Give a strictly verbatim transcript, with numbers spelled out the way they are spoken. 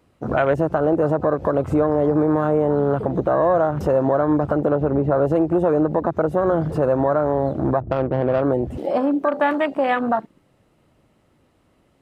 A veces están lentos, o sea, por conexión ellos mismos ahí en las computadoras, se demoran bastante los servicios, a veces incluso habiendo pocas personas, se demoran bastante generalmente. Es importante que ambas